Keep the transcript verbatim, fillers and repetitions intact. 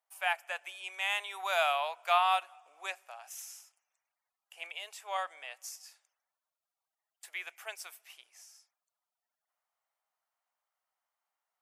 fact that the Emmanuel, God with us, came into our midst to be the Prince of Peace.